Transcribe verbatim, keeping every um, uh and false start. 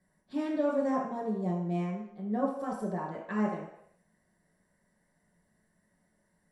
Hand over that money, young man, and no fuss about it either.